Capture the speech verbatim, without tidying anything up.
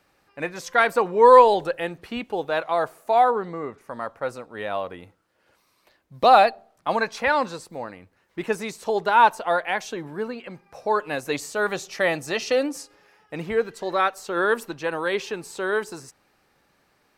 And it describes a world and people that are far removed from our present reality. But I want to challenge this morning, because these toldats are actually really important as they serve as transitions. And here the toldat serves, the generation serves as